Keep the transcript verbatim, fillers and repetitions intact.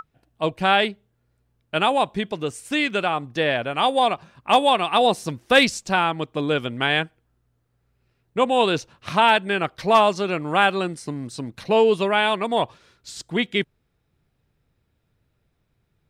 okay? And I want people to see that I'm dead. And I want to, I want to, I want some FaceTime with the living, man. No more of this hiding in a closet and rattling some, some clothes around. No more squeaky